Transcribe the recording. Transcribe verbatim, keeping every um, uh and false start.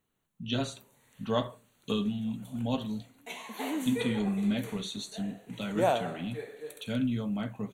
Just drop a model into your macro system directory, turn your microphone